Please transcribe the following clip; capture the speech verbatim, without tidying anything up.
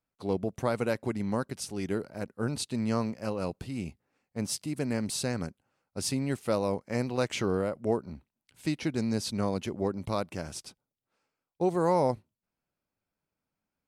global private equity markets leader at Ernst and Young L L P, and Stephen M. Samet, a senior fellow and lecturer at Wharton, featured in this Knowledge at Wharton podcast. Overall,